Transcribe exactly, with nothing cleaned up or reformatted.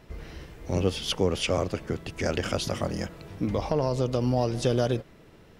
Onu da skora çağırdık, götürdük, gəldik xəstəxanaya. Hal-hazırda müalicələri